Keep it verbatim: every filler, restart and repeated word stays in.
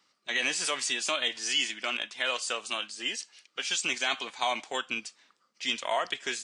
Again, this is obviously, it's not a disease. We don't tell ourselves it's not a disease, but it's just an example of how important genes are, because